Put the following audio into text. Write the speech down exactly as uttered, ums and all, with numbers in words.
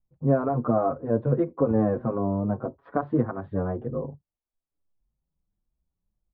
いや、なんか、いや、ちょ、一個ね、その、なんか近しい話じゃないけど、